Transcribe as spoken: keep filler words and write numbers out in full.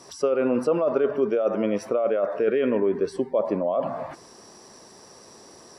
să renunțăm la dreptul de administrare a terenului de sub patinoar,